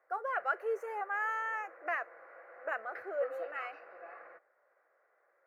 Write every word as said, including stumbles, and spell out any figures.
ก็แบบว่าคลีเช่มากแบบแบบเมื่อคืนใช่ไหม